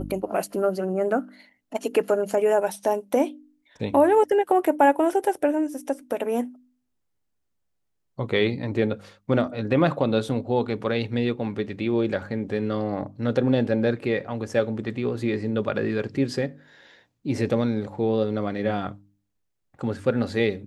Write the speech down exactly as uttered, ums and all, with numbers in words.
tiempo para estarnos reuniendo, así que pues nos ayuda bastante. O Sí, luego también como que para con las otras personas está súper bien. ok, entiendo. Bueno, el tema es cuando es un juego que por ahí es medio competitivo y la gente no, no termina de entender que aunque sea competitivo sigue siendo para divertirse y se toman el juego de una manera como si fuera, no sé,